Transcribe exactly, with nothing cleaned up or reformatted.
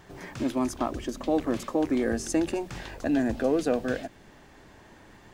And there's one spot which is cold, where it's cold, the air is sinking, and then it goes over.